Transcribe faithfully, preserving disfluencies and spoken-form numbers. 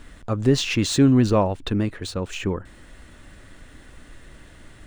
Of this she soon resolved to make herself sure.